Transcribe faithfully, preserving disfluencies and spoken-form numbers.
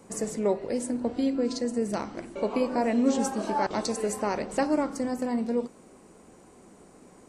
Acest locul. Ei sunt copiii cu exces de zahăr, copiii care nu justifică această stare. Zahărul acționează la nivelul